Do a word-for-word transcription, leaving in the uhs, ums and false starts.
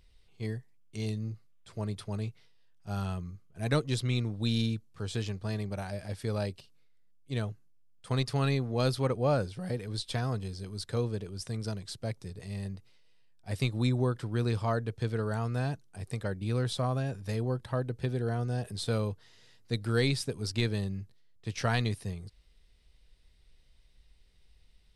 here in twenty twenty. Um, and I don't just mean we precision planning, but I, I feel like, you know, twenty twenty was what it was, right? It was challenges. It was COVID. It was things unexpected. And I think we worked really hard to pivot around that. I think our dealers saw that. They worked hard to pivot around that. And so the grace that was given to try new things,